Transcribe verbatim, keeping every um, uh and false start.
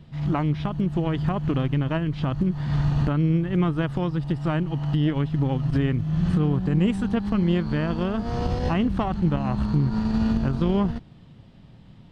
langen Schatten vor euch habt oder generellen Schatten, dann immer sehr vorsichtig sein, ob die euch überhaupt sehen. So, der nächste Tipp von mir wäre Einfahrten beachten. Also